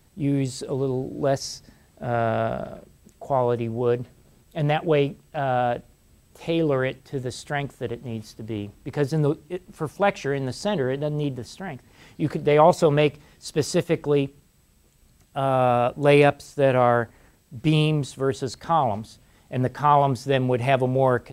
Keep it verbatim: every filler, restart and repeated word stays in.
use a little less uh, quality wood, and that way uh, tailor it to the strength that it needs to be. Because in the, it, for flexure in the center, it doesn't need the strength. You could, they also make specifically uh, layups that are beams versus columns, and the columns then would have a more